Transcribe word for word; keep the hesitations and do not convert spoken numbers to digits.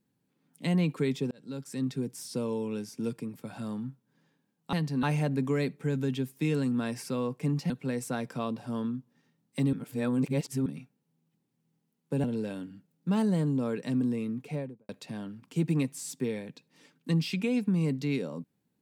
Any creature that looks into its soul is looking for home. I had the great privilege of feeling my soul content in a place I called home, and it would get to me. But not alone. My landlord, Emmeline, cared about town, keeping its spirit, and she gave me a deal.